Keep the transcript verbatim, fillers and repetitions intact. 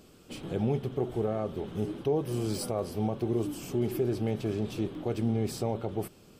É muito procurado em todos os estados. No Mato Grosso do Sul, infelizmente, a gente, com a diminuição, acabou